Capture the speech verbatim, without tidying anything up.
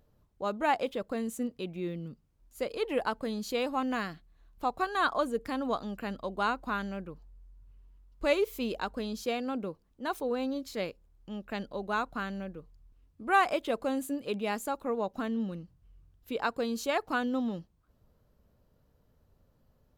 wɔ bra etwa kwansin aduonu. Sɛ idur akwanhyia hɔ no a, fa kwan a odzi kan wɔ nkran ogua kwan no do. Pue fi akwanhyia no do na fa w'ani kyerɛ nkran ogua kwan no do. Bra etwa kwansin aduasa kor wɔ kwan mu. Fi akwanhyia kwan no mu